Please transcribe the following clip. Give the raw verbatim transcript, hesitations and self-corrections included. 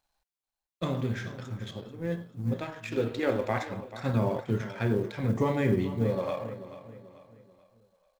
嗯，对，是很不错的。因为我们当时去的第二个靶场，看到就是还有他们专门有一个